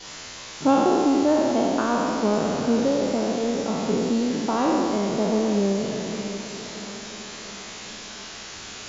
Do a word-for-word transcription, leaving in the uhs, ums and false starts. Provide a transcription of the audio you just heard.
Prosecutors had asked for a prudent sentence of between five and seven years.